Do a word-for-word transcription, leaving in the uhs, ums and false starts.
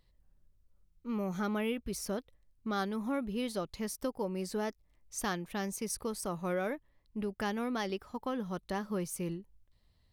মহামাৰীৰ পিছত মানুহৰ ভিৰ যথেষ্ট কমি যোৱাত ছান ফ্ৰাঞ্চিস্কো চহৰৰ দোকানৰ মালিকসকল হতাশ হৈছিল।